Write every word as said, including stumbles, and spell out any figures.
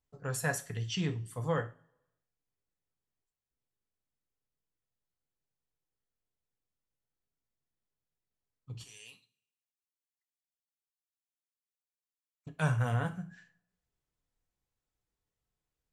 Processo criativo, por favor? Ok. Aham.